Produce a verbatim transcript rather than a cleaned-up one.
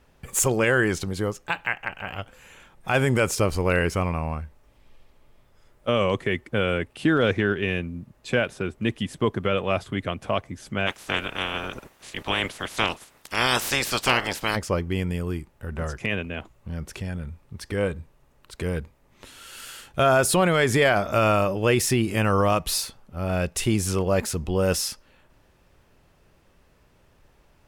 It's hilarious to me. She goes, ah, ah, ah, ah. I think that stuff's hilarious. I don't know why. Oh, okay. Uh, Kira here in chat says Nikki spoke about it last week on Talking Smack. Said uh, she blamed herself. Ah, cease the Talking Smack. It's like being the elite or dark. It's canon now. Yeah, it's canon. It's good. It's good. Uh, so, anyways, yeah. Uh, Lacey interrupts, uh, teases Alexa Bliss.